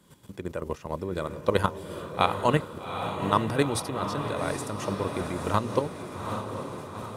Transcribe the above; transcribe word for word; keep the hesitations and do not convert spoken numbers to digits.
তিনি তার ঘোষণার মাধ্যমে জানান। তবে হ্যাঁ, অনেক নামধারী মুসলিম আছেন যারা ইসলাম সম্পর্কে বিভ্রান্ত,